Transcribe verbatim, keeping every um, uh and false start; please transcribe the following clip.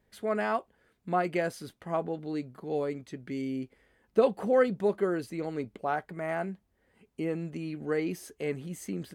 Next one out, my guess is probably going to be, though Cory Booker is the only black man in the race, and he seems